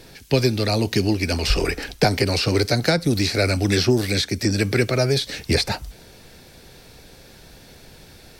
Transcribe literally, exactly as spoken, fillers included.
poden donar el que vulguin amb el sobre. Tanquen el sobre tancat i ho deixaran amb unes urnes que tindrem preparades i ja està.